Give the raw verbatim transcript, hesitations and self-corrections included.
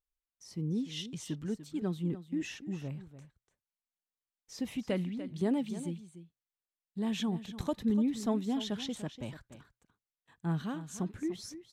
se niche et se blottit dans une huche ouverte. Ce fut à lui, bien avisé. La jante trotte-menu s'en vient chercher sa perte. Un rat, sans plus,